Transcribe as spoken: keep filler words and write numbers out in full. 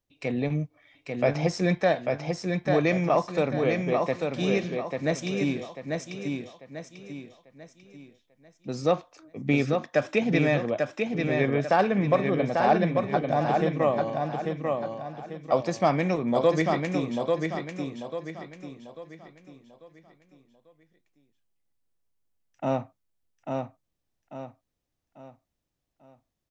بيتكلموا، فتحس ان انت فتحس ان انت ملم اكتر بتفكير ناس كتير ناس كتير ناس كتير ناس كتير بالظبط. تفتيح دماغ بقى، تفتيح دماغ. بتتعلم برضه لما تتعلم برضه حد عنده خبره عنده خبره او تسمع منه الموضوع بيفرق كتير الموضوع بيفرق كتير الموضوع بيفرق كتير الموضوع بيفرق كتير الموضوع بيفرق كتير الموضوع بيفرق كتير. اه اه اه اه اه